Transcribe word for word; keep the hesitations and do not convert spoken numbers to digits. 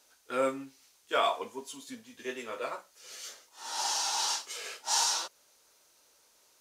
Ähm, ja, und wozu sind die drei Dinger da?